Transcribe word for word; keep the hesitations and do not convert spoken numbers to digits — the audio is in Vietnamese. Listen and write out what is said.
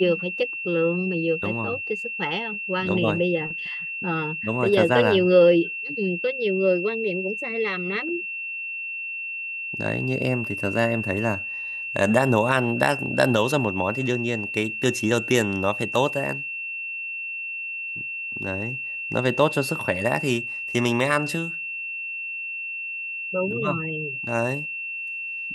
vừa phải chất lượng mà vừa phải Đúng rồi, tốt cho sức khỏe không? Quan đúng niệm rồi, bây giờ ờ, đúng rồi. bây Thật giờ ra có nhiều là người ừ, có nhiều người quan niệm cũng sai lầm lắm. đấy, như em thì thật ra em thấy là à, đã nấu ăn, đã đã nấu ra một món thì đương nhiên cái tiêu chí đầu tiên nó phải tốt đã. Đấy, nó phải tốt cho sức khỏe đã thì thì mình mới ăn chứ, Đúng đúng không? rồi. Đấy.